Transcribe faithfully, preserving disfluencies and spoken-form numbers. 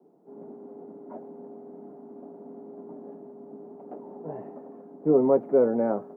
Doing much better now.